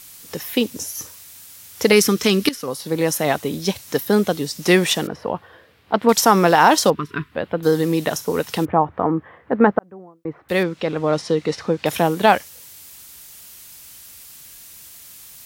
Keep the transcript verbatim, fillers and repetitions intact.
det finns. Till dig som tänker så så vill jag säga att det är jättefint att just du känner så. Att vårt samhälle är så pass öppet att vi vid middagsbordet kan prata om ett metadonmissbruk eller våra psykiskt sjuka föräldrar.